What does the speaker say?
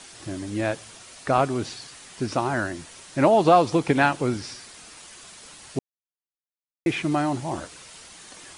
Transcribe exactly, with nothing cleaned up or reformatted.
him. And yet, God was desiring. And all I was looking at was of my own heart.